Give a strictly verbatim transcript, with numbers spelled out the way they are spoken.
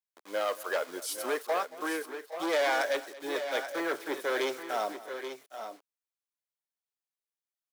No, I've forgotten. It's three o'clock? Three, yeah, at, at, like three or three thirty. Um,